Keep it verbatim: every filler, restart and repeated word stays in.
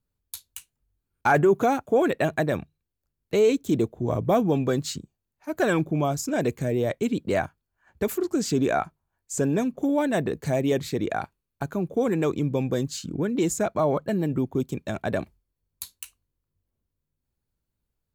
A doka kowane ɗan adam ɗaya yake da kowa babu bambanci, hakanan kuma suna da kariya iri ɗaya ta fuskar shari'a, sannan kowa na da kariyar shari'a a kan kowane nau'in bambanci wanda ya saɓa wa waɗannan dokokin ɗan adam.